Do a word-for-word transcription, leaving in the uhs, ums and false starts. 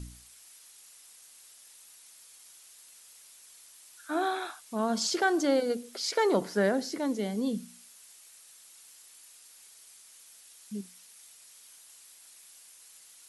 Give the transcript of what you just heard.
아, 시간제, 시간이 없어요? 시간 제한이? 네.